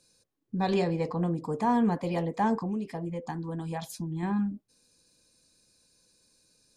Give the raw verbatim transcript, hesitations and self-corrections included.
Baliabide ekonomikoetan, materialetan, komunikabideetan duen oihartzunean...